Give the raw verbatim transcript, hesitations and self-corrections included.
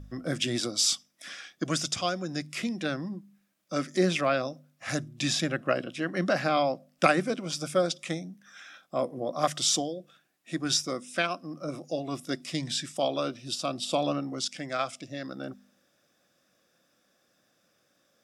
of Jesus. It was the time when the kingdom of Israel had disintegrated. Do you remember how David was the first king? Uh, well, after Saul, he was the fountain of all of the kings who followed. His son Solomon was king after him, and then